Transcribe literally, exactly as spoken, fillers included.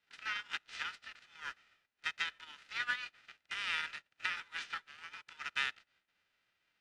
now adjusted for the Deadpool theory, and now we're gonna start warming up a little bit.